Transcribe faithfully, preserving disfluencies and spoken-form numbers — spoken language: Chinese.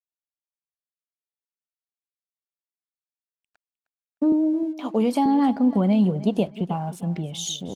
嗯，我觉得加拿大跟国内有一点最大的分别是，